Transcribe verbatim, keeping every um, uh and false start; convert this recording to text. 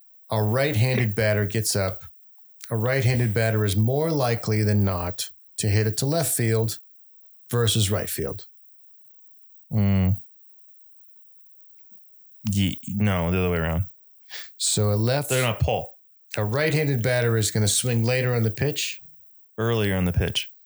a right-handed batter gets up, a right-handed batter is more likely than not to hit it to left field versus right field. Mm. Yeah, no, the other way around. So a left... They're going to pull. A right-handed batter is going to swing later on the pitch. Earlier on the pitch.